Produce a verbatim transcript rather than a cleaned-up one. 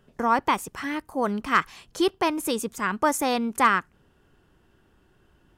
หนึ่งร้อยแปดสิบห้าคนค่ะคิดเป็น สี่สิบสามเปอร์เซ็นต์ จาก